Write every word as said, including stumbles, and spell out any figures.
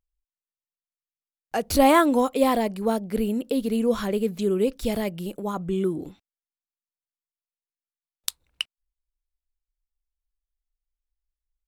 Triangle ya rangi wa green ĩigĩrĩirwo harĩ gĩthiũrũrĩ kĩa rangi wa blue.